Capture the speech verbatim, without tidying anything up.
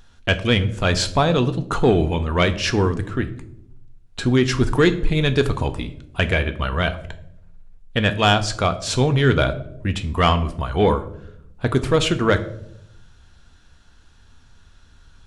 At length I spied a little cove on the right shore of the creek, to which with great pain and difficulty I guided my raft, and at last got so near that, reaching ground with my oar, I could thrust her direct